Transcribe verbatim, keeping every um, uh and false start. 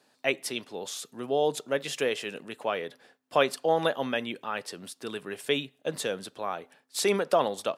eighteen plus. Rewards registration required. Points only on menu items. Delivery fee and terms apply. See mcdonalds dot